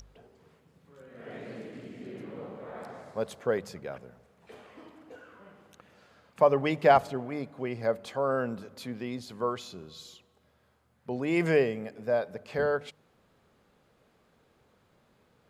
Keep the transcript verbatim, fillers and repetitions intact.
Let's pray together. Father, week after week we have turned to these verses, believing that the character